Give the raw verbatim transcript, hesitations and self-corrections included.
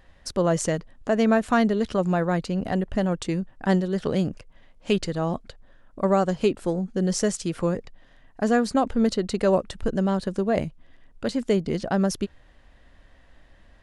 I said, that they might find a little of my writing, and a pen or two, and a little ink. Hated art, or rather hateful, the necessity for it, as I was not permitted to go up to put them out of the way. But if they did, I must be